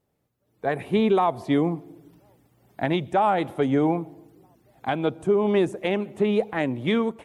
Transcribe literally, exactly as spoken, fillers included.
that he loves you and he died for you, and the tomb is empty and you